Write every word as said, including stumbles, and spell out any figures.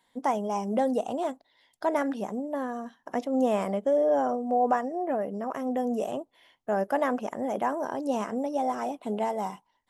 Toàn làm đơn giản á anh. Có năm thì ảnh ờ, ở trong nhà này cứ ờ, mua bánh rồi nấu ăn đơn giản. Rồi có năm thì ảnh lại đón ở nhà ảnh ở Gia Lai á, thành ra là